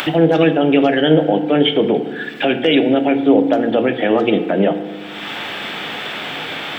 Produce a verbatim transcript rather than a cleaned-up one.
현상을 당겨가려는 어떤 시도도 절대 용납할 수 없다는 점을 재확인했다며